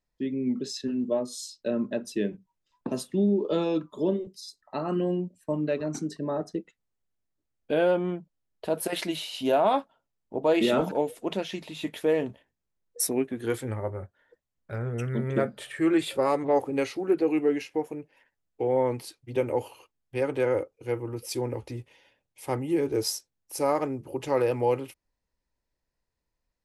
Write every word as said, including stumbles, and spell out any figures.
ein bisschen was ähm, erzählen. Hast du äh, Grundahnung von der ganzen Thematik? Ähm, tatsächlich ja, wobei ich Ja, auch auf unterschiedliche Quellen zurückgegriffen habe. Ähm, okay. natürlich haben wir auch in der Schule darüber gesprochen und wie dann auch während der Revolution auch die Familie des Zaren brutal ermordet